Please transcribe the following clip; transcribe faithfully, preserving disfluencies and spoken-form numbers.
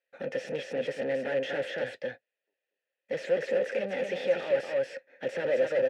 und es nicht mehr bis in den Weinschaftschaftete. Es wirkt, als käme er sich hier aus, als habe er das